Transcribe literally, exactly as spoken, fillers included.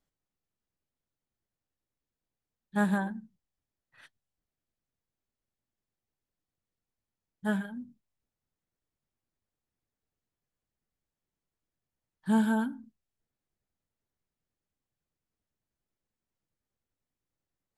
Hı hı. Hı hı. Hı hı.